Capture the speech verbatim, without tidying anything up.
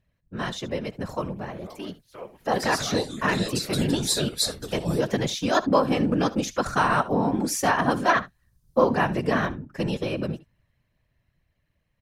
מה שבאמת נכון ובעייתי, ועל כך שהוא אנטי-פמיניסטי, כי הדמויות הנשיות בו הן בנות משפחה או מושא אהבה, או גם וגם, כנראה במקרה.